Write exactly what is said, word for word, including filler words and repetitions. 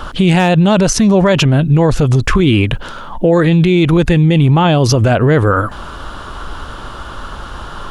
He had not a single regiment north of the Tweed, or indeed within many miles of that river.